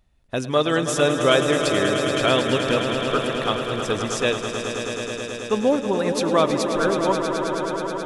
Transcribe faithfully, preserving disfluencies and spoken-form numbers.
As mother and son dried their tears, the child looked up with perfect confidence as he said, "The Lord will answer Robbie's prayer, won't he?"